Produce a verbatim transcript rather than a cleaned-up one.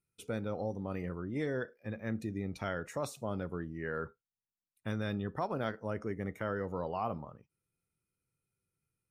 spend all the money every year and empty the entire trust fund every year. And then you're probably not likely going to carry over a lot of money.